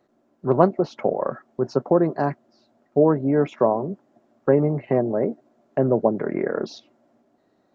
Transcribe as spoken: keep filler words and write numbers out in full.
Relentless Tour, with supporting acts Four Year Strong, Framing Hanley, and The Wonder Years.